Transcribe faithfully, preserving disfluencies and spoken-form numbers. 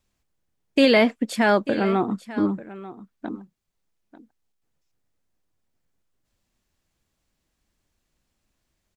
Sí, la he escuchado, Sí, pero la he no, escuchado, no. pero no, no. no.